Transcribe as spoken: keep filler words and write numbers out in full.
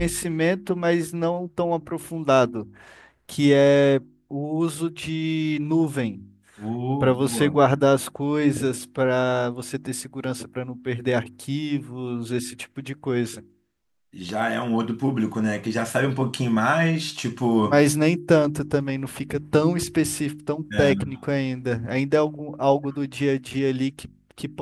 conhecimento, mas não tão aprofundado, que é o uso de nuvem para você Boa. guardar as coisas, para você ter segurança para não perder arquivos, esse tipo de coisa. Já é um outro público, né? Que já sabe um pouquinho mais, tipo. Mas nem tanto também, não fica tão específico, tão É, técnico ainda. Ainda é algum, algo do dia a dia ali que, que